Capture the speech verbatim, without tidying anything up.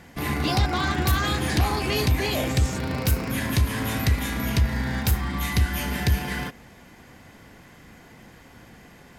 Yeah, my mom told me this.